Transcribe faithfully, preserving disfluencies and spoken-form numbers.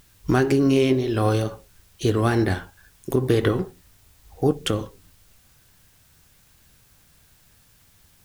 ma ging'eyo ni loyo i Rwanda gubedo Hutu.